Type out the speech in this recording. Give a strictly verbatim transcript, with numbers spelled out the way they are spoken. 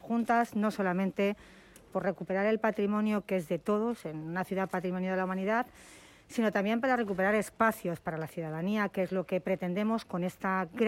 Juntas no solamente por recuperar el patrimonio que es de todos, en una ciudad patrimonio de la humanidad, sino también para recuperar espacios para la ciudadanía, que es lo que pretendemos con esta gran